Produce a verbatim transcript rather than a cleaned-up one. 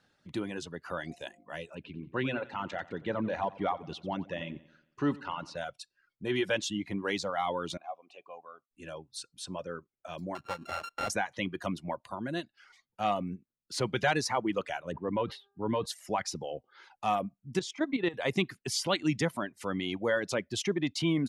doing it as a recurring thing, right? Like you can bring in a contractor, get them to help you out with this one thing, prove concept. Maybe eventually you can raise our hours and have them take over, you know, some other uh, more important as that thing becomes more permanent. Um, so, but that is how we look at it. Like remote, remote's flexible. Um, distributed, I think, is slightly different for me, where it's like distributed teams